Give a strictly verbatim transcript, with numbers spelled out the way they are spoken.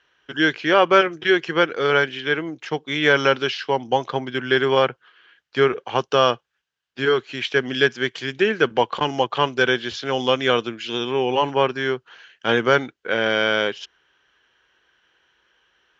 Diyor ki ya ben diyor ki ben öğrencilerim çok iyi yerlerde şu an banka müdürleri var. Diyor hatta diyor ki işte milletvekili değil de bakan makan derecesine onların yardımcıları olan var diyor. Yani ben eee